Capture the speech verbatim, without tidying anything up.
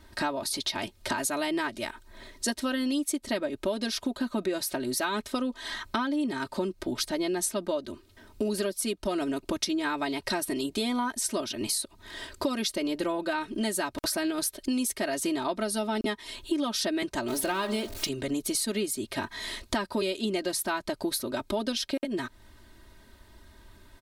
kao osjećaj, kazala je Nadja. Zatvorenici trebaju podršku kako bi ostali u zatvoru, ali i nakon puštanja na slobodu. Uzroci ponovnog počinjavanja kaznenih djela složeni su. Korištenje droga, nezaposlenost, niska razina obrazovanja i loše mentalno zdravlje čimbenici su rizika. Tako je i nedostatak usluga podrške na